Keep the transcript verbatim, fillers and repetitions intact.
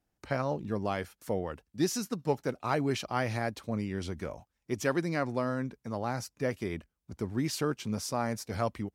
Propel Your Life Forward. This is the book that I wish I had twenty years ago. It's everything I've learned in the last decade with the research and the science to help you